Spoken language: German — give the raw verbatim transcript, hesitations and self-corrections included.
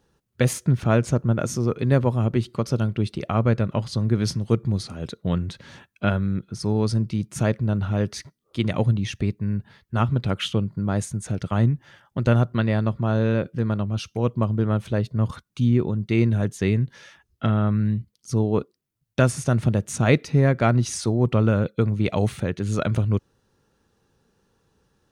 Bestenfalls hat man also so in der Woche habe ich Gott sei Dank durch die Arbeit dann auch so einen gewissen Rhythmus halt und, ähm, so sind die Zeiten dann halt gehen ja auch in die späten Nachmittagsstunden meistens halt rein und dann hat man ja noch mal will man noch mal Sport machen, will man vielleicht noch die und den halt sehen. Ähm, so, dass es dann von der Zeit her gar nicht so dolle irgendwie auffällt. Es ist einfach nur